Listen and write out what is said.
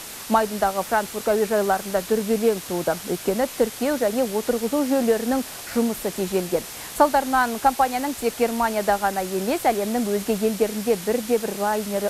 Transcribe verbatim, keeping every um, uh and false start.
Майдындағы Франкфурт әуежайларында дүрбелең туды. Өйткені тіркеу және отырғызу жүйелерінің жұмысы тежелген. Салдарынан компанияның тек Германияда ғана емес, әлемнің өзге елдерінде бірде-бір лайнері